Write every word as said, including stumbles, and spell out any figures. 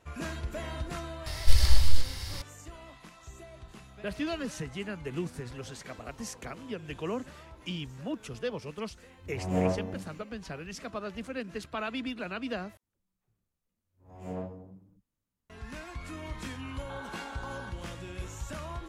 Las ciudades se llenan de luces, los escaparates cambian de color y muchos de vosotros estáis empezando a pensar en escapadas diferentes para vivir la Navidad.